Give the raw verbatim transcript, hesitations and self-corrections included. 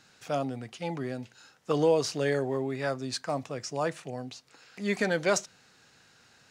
found in the Cambrian, the lowest layer where we have these complex life forms. You can invest